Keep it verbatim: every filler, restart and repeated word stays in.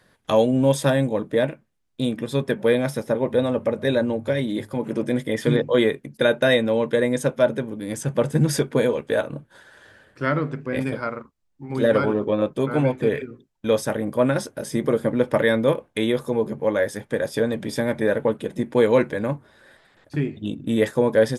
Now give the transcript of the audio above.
aún no saben golpear, e incluso te pueden hasta estar golpeando la parte de la nuca y es como que tú tienes que decirle, Mm. oye, trata de no golpear en esa parte porque en esa parte no se puede golpear, ¿no? Claro, te pueden Es que, dejar muy claro, porque mal, cuando tú como gravemente que herido. los arrinconas, así por ejemplo esparreando, ellos como que por la desesperación empiezan a tirar cualquier tipo de golpe, ¿no? Sí. Y, y es como que a veces